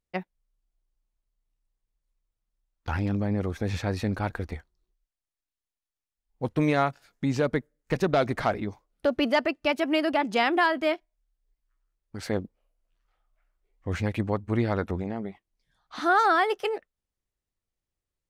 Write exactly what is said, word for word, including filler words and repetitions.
क्या? भाई अनभाई ने रोशना से शादी से इनकार कर दिया और तुम यहाँ पिज्जा पे केचप डाल के खा रही हो। तो पिज्जा पे केचप नहीं तो क्या जैम डालते हैं? वैसे रोशना की बहुत बुरी हालत होगी ना अभी। हाँ लेकिन